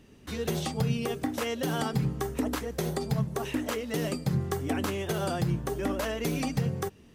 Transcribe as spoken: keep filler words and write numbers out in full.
شوية بكلامي حتى تتوضح إلك، يعني أني لو أريدك